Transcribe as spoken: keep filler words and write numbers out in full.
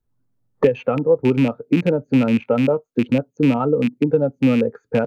Der Standort wurde nach internationalen Standards durch nationale und internationale Experten